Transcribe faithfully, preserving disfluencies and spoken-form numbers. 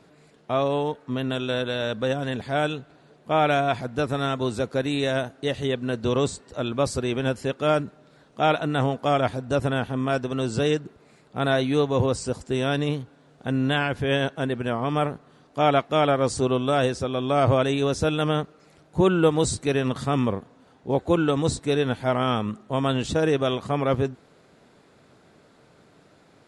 أو من بيان الحال. قال حدثنا أبو زكريا يحيى بن الدرست البصري من الثقات قال أنه قال حدثنا حماد بن زيد عن أيوب هو السختياني النافع عن ابن عمر قال قال رسول الله صلى الله عليه وسلم كل مسكر خمر وكل مسكر حرام ومن شرب الخمر في